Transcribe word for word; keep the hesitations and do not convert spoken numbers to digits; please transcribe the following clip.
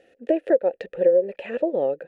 They forgot to put her in the catalog.